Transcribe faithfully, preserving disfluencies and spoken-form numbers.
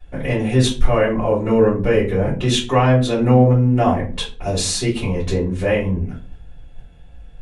in his poem of Norumbega, describes a Norman knight as seeking it in vain.